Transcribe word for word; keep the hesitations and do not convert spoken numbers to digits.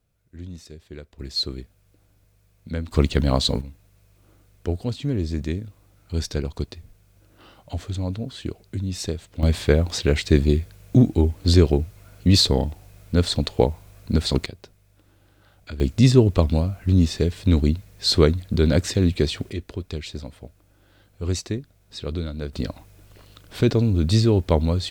L'UNICEF est là pour les sauver, même quand les caméras s'en vont. Pour continuer à les aider, restez à leur côté, en faisant un don sur unicef.fr slash tv ou au zéro huit cent un neuf cent trois neuf cent quatre. Avec dix euros par mois, l'UNICEF nourrit, soigne, donne accès à l'éducation et protège ses enfants. Rester, c'est leur donner un avenir. Faites un don de dix euros par mois sur